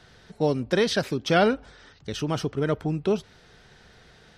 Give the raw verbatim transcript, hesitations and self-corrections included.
Con tres Azuchal, que suma sus primeros puntos.